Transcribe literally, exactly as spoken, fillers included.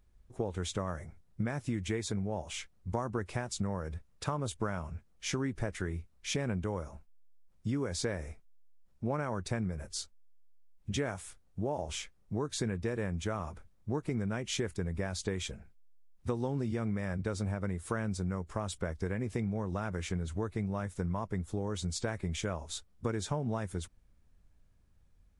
Walter starring Matthew Jason Walsh, Barbara Katz-Norrid, Thomas Brown, Cherie Petrie, Shannon Doyle. U S A. one hour ten minutes. Jeff Walsh works in a dead-end job, working the night shift in a gas station. The lonely young man doesn't have any friends and no prospect at anything more lavish in his working life than mopping floors and stacking shelves, but his home life is